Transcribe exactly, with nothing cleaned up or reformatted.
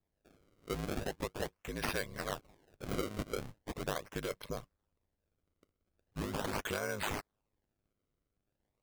Hoppar kocken i sängarna. De är alltid öppna. Klärens